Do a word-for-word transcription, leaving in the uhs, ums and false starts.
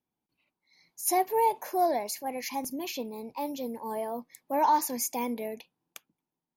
Separate coolers for the transmission and engine oil were also standard.